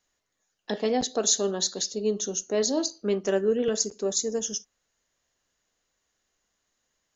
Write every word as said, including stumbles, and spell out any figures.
Aquelles persones que estiguin suspeses mentre duri la situació de suspensió.